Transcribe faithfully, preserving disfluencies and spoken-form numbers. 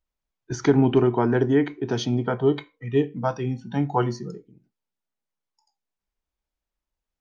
Ezker-muturreko alderdiek eta sindikatuek ere bat egin zuten koalizioarekin.